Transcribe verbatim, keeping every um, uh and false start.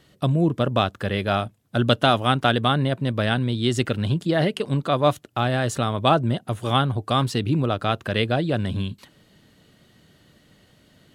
अमूर पर बात करेगा। अलबत्ता अफ़गान तालिबान ने अपने बयान में ये जिक्र नहीं किया है कि उनका वफ़द आया इस्लामाबाद में अफ़गान हुकाम से भी मुलाकात करेगा या नहीं।